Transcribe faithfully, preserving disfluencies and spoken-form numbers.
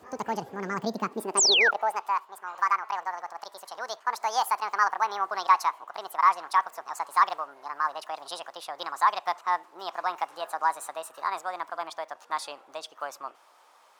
Tu također ona mala kritika, mislim da taj klub nije prepoznat, mi smo u dva dana u prevodu dodali gotovo tri tisuće ljudi. Ono što je sad trenutno malo problem, mi imamo puno igrača u Koprivnici, Varaždinu, Čakovcu, evo sad i Zagrebu, jedan mali dečko Ervin Žižek otišao u Dinamo Zagreb. Nije problem kad djeca odlaze sa deset jedanaest godina, problem je što je to naši dečki koje smo